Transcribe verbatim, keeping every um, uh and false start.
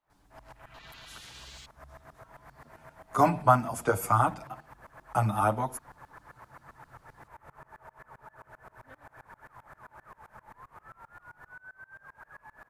Kommt man auf der Fahrt an Aalborg